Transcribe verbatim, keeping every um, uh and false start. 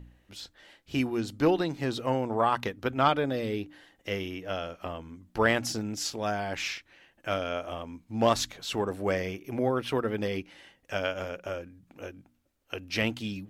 he was building his own rocket, but not in a a uh, um, Branson slash uh, um, Musk sort of way, more sort of in a, uh, a, a, a janky